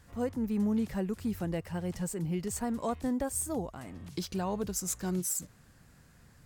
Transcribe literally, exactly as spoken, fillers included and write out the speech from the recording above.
Therapeuten wie Monika Lucki von der Caritas in Hildesheim ordnen das so ein. Ich glaube, dass es ganz